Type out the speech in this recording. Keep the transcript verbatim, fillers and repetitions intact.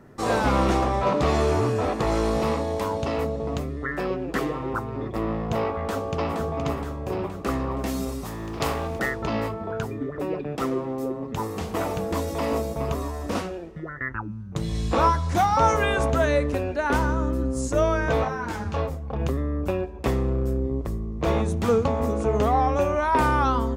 Blues are all around.